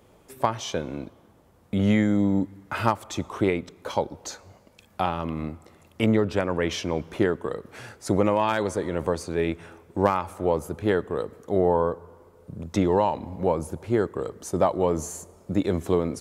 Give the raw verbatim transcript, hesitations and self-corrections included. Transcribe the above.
Fashion, you have to create cult um, in your generational peer group. So when I was at university, R A F was the peer group, or Dior Homme was the peer group. So that was the influence